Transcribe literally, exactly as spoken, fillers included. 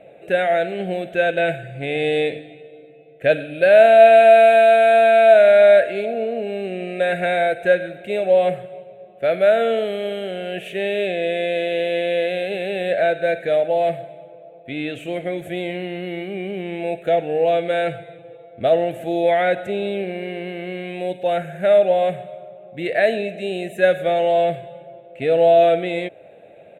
عنه تلهي كلا إنها تذكرة فمن شاء ذكره في صحف مكرمة مرفوعة مطهرة بأيدي سفرة كرام